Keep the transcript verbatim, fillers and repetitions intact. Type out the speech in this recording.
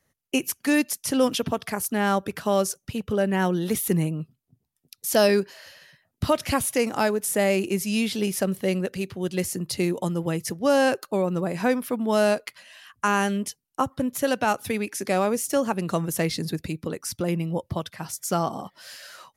it's good to launch a podcast now because people are now listening. So podcasting, I would say, is usually something that people would listen to on the way to work or on the way home from work. And up until about three weeks ago, I was still having conversations with people explaining what podcasts are.